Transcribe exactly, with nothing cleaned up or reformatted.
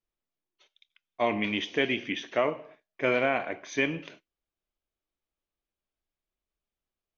El Ministeri Fiscal quedarà exempt